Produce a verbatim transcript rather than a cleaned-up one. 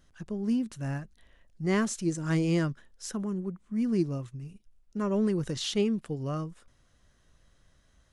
I believed that, nasty as I am, someone would really love me, not only with a shameful love.